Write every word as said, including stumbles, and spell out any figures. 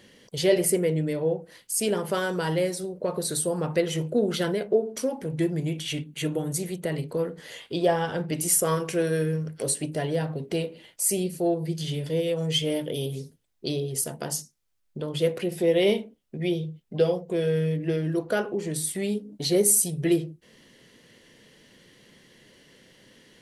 J'ai laissé mes numéros. Si l'enfant a un malaise ou quoi que ce soit, on m'appelle, je cours. J'en ai au trop pour deux minutes. Je, je bondis vite à l'école. Il y a un petit centre euh, hospitalier à côté. S'il faut vite gérer, on gère et, et ça passe. Donc, j'ai préféré, oui. Donc, euh, le local où je suis, j'ai ciblé.